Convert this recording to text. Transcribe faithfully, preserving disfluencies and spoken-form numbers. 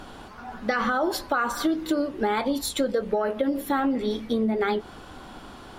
The house passed through marriage to the Boyton family in the nineteenth century.